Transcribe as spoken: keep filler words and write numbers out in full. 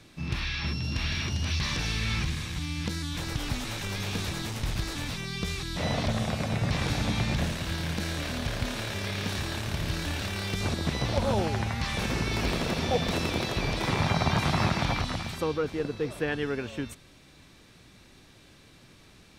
So over at the end of Big Sandy, we're gonna shoot